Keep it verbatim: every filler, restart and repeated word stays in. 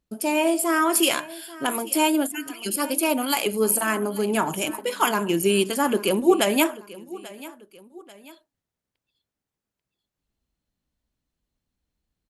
Tre sao á chị ạ? Làm bằng tre nhưng mà sao chẳng hiểu sao cái tre nó lại vừa dài mà vừa nhỏ, thì em không biết họ làm kiểu gì ta ra được cái ống hút đấy nhá.